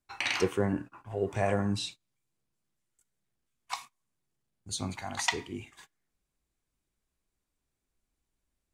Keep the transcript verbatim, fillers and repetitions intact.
different hole patterns. This one's kind of sticky.